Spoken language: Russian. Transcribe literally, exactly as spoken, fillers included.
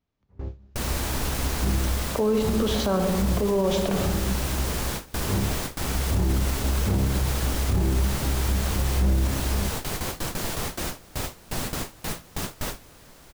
Поезд Пусан. Полуостров.